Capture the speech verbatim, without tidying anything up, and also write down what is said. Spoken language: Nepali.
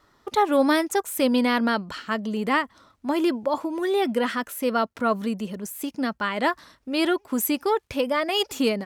एउटा रोमाञ्चक सेमिनारमा भाग लिँदा मैले बहुमूल्य ग्राहक सेवा प्रविधिहरू सिक्न पाएर मेरो खुसीको ठेगानै थिएन।